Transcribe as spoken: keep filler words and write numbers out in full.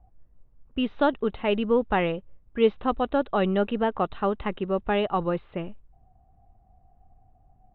পিছত উঠাই দিবও পাৰে, পৃষ্ঠপটত অন্য কিবা কথাও থাকিব পাৰে অৱশ্যে।